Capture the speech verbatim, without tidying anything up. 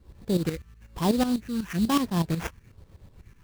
ている台湾風ハンバーガーです。